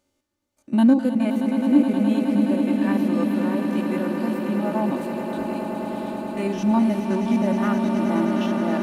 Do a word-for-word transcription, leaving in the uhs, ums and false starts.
Manau, kad neatsitiktinai pirmieji knygą apie Kazį Lozораitį yra kas tai Maronos lietuviai. Tai žmonės daugybę metų gyvenę šalia